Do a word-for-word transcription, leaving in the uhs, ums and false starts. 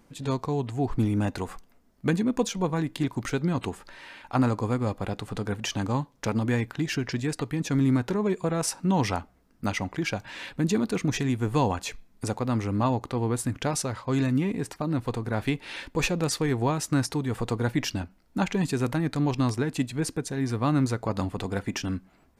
do około dwóch milimetrów. Będziemy potrzebowali kilku przedmiotów: analogowego aparatu fotograficznego, czarno-białej kliszy trzydziestopięciomilimetrowej oraz noża. Naszą kliszę będziemy też musieli wywołać. Zakładam, że mało kto w obecnych czasach, o ile nie jest fanem fotografii, posiada swoje własne studio fotograficzne. Na szczęście zadanie to można zlecić wyspecjalizowanym zakładom fotograficznym.